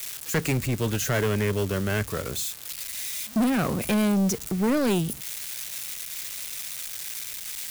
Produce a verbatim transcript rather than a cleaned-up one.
tricking people to try to enable their macros. No, and really,